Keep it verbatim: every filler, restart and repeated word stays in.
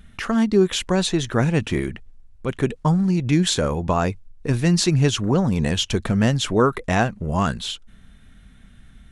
tried to express his gratitude, but could only do so by evincing his willingness to commence work at once.